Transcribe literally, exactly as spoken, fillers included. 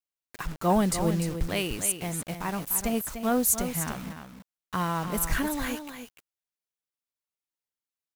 I'm going to a new place, and if I don't stay close to him, um, it's kind of like